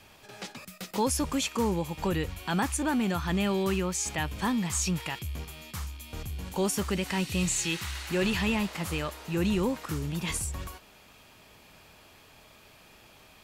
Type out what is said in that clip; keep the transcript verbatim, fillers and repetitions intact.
高速飛行を誇る雨燕の羽を応用したファンが進化。高速で回転し、より速い風をより多く生み出す。